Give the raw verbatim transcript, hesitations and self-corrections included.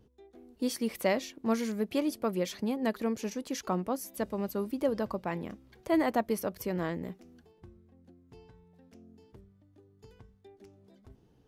Jeśli chcesz, możesz wypielić powierzchnię, na którą przerzucisz kompost za pomocą wideł do kopania. Ten etap jest opcjonalny.